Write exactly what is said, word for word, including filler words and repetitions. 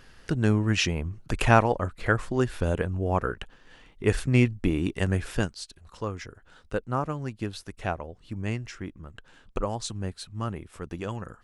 The new regime, the cattle are carefully fed and watered, if need be in a fenced enclosure that not only gives the cattle humane treatment but also makes money for the owner.